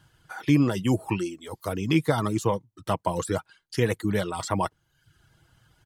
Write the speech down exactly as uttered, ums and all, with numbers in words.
linnanjuhliin, joka niin ikään on iso tapaus, ja sielläkin Ylellä on samat